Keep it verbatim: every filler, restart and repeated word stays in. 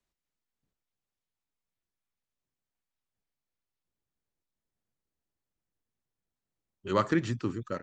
Eu acredito, viu, cara?